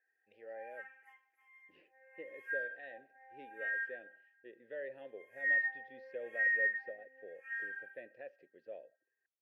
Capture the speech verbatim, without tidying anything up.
And here I am. Yeah, so, and here you are, sound very humble. How much did you sell that website for? Because it's a fantastic result.